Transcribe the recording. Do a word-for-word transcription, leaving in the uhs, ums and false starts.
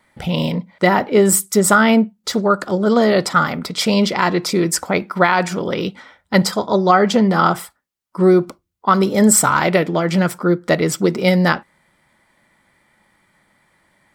campaign that is designed to work a little at a time, to change attitudes quite gradually until a large enough group on the inside, a large enough group that is within that